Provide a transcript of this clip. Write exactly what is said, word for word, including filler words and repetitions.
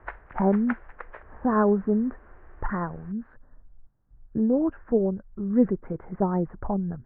Ten thousand pounds? Lord Fawn riveted his eyes upon them.